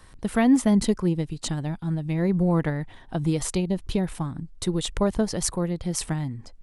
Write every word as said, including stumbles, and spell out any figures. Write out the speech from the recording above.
The friends then took leave of each other on the very border of the estate of Pierrefonds, to which Porthos escorted his friend.